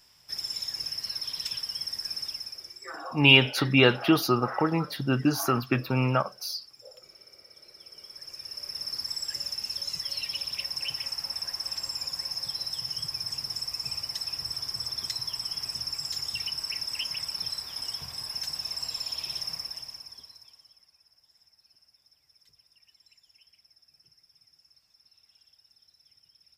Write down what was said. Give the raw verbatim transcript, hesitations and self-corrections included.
Need to be adjusted according to the distance between notes.